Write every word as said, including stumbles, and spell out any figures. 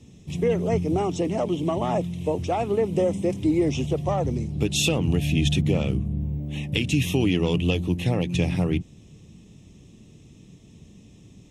Spirit Lake in Mount Saint Helens is my life, folks. I've lived there fifty years. It's a part of me. But some refuse to go. eighty-four-year-old local character Harry